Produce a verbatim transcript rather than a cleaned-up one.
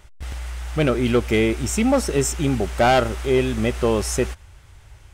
Bueno, y lo que hicimos es invocar el método set